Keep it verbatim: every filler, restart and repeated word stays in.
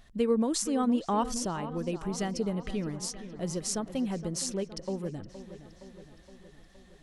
They were mostly on the off side, where they presented an appearance as if something had been slaked over them.